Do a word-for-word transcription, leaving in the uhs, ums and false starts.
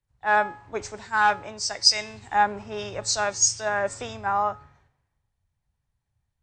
um, which would have insects in. Um, he observes the female